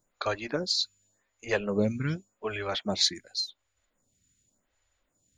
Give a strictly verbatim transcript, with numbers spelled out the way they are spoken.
collides, i al novembre, olives marcides.